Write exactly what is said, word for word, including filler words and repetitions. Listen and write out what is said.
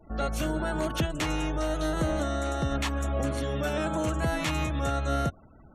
Uzumemu canım ana, uzumemu naim ana.